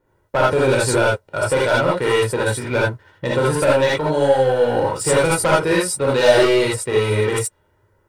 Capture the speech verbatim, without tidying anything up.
parte de la ciudad azteca, ¿no? Que es Tenochtitlan. Entonces también hay como ciertas partes donde hay este